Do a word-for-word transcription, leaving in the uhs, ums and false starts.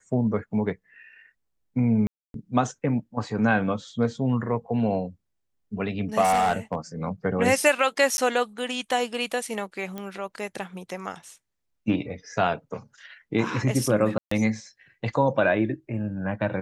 profundo, es como que mm, más emocional, ¿no? Es- No es un rock como, como Linkin No es Park ese, o así, ¿no? Pero no es ese es, rock que solo grita y grita, sino que es un rock que transmite más. sí, exacto. E- Ah, Ese tipo eso de me rock también gusta. es, es como para ir en la carretera